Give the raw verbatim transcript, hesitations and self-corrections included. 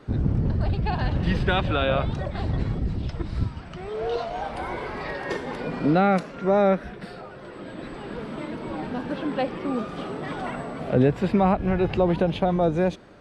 Oh mein Gott. Die Starflyer. Nachtwacht. Macht bestimmt gleich zu. Also letztes Mal hatten wir das, glaube ich, dann scheinbar sehr